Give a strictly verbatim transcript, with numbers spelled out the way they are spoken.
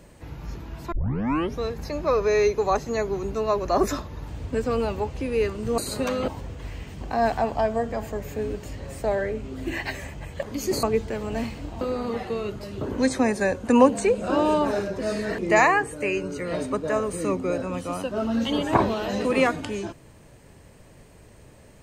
그래서 친구가 왜 이거 마시냐고 운동하고 나서. 근데 저는 먹기 위해 운동하고. I, I work out for food. Sorry. This is 하기 때문에. Oh, good. Which one is it? The mochi? Oh, that's dangerous, but that looks so good. Oh my god. And you know what? Teriyaki.